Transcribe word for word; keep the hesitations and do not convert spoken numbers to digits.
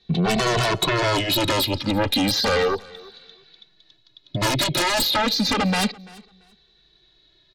We know how Corral usually does with the rookies, so maybe Paul starts instead of Mac.